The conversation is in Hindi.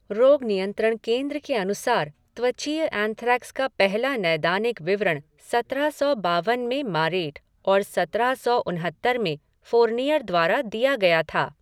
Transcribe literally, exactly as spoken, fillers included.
रोग नियंत्रण केंद्र के अनुसार त्वचीय एंथ्रेक्स का पहला नैदानिक विवरण सत्रह सौ बावन में मारेट और सत्रह सौ उनहत्तर में फ़ोरनियर द्वारा दिया गया था।